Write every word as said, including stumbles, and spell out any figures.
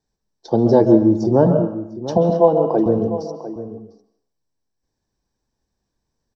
전자기기지만 청소하는 관련이 있어.